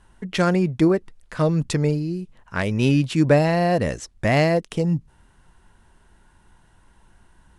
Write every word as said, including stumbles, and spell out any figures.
Johnny Do It, come to me. I need you bad as bad can